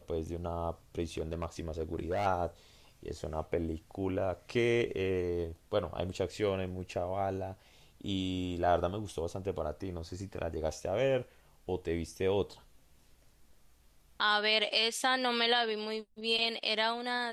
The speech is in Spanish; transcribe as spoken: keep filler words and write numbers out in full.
pues de una prisión de máxima seguridad. Y es una película que, eh, bueno, hay mucha acción, hay mucha bala y la verdad me gustó bastante para ti. No sé si te la llegaste a ver o te viste otra. A ver, esa no me la vi muy bien. Era una